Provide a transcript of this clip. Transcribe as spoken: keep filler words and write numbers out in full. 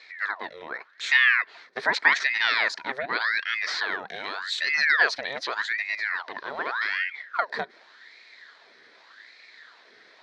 Sure. The first question I ask everyone on the show is, and you guys can answer this in the hands are open, I want to know, how come